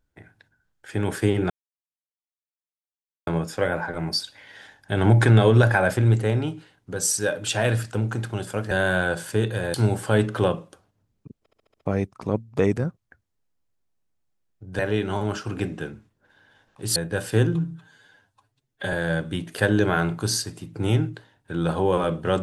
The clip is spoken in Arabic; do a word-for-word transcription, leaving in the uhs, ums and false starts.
يعني فين وفين لما بتفرج على حاجة مصري. انا ممكن اقول لك على فيلم تاني، بس مش عارف انت ممكن تكون اتفرجت على في... آه، اسمه فايت كلاب. فايت كلاب ده ايه ده؟ ده ليه ان هو مشهور جدا. اس- ده فيلم آه بيتكلم عن قصة اتنين، اللي هو براد